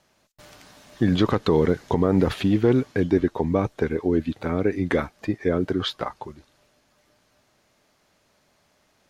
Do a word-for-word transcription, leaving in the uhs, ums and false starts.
Il giocatore comanda Fievel e deve combattere o evitare i gatti e altri ostacoli.